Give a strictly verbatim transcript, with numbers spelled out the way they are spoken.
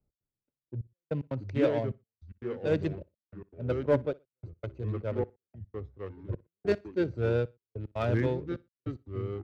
the clear on urgent and the proper infrastructure recovery. Residents deserve reliable